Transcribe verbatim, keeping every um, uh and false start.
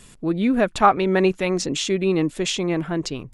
Well, you have taught me many things in shooting and fishing and hunting.